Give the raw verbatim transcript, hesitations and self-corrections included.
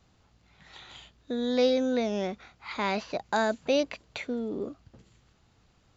Lily has a big toe.